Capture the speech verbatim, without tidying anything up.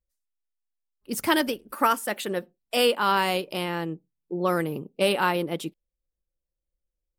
it's kind of the cross section of A I and learning, A I and education.